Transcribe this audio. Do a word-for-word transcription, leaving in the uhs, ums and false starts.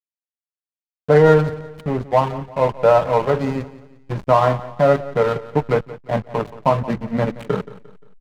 Players choose one of the already designed character booklets and corresponding miniatures.